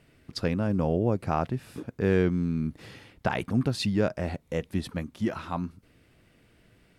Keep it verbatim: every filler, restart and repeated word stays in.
træner i Norge og Cardiff. Øhm, der er ikke nogen, der siger, at, at hvis man giver ham